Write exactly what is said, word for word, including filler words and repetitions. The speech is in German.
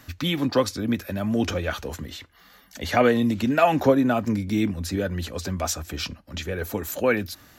Ich Beef und drockste mit einer Motorjacht auf mich. Ich habe ihnen die genauen Koordinaten gegeben und sie werden mich aus dem Wasser fischen. Und ich werde voll Freude